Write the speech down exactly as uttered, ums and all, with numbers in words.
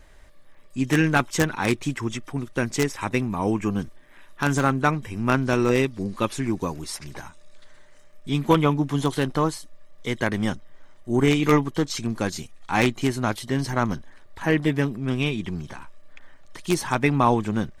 이들을 납치한 아이티 조직폭력단체 사백 마오조는 한 사람당 백만 달러의 몸값을 요구하고 있습니다. 인권연구분석센터에 따르면 올해 일월부터 지금까지 아이티에서 납치된 사람은 팔백 명에 이릅니다. 특히 사백 마오조는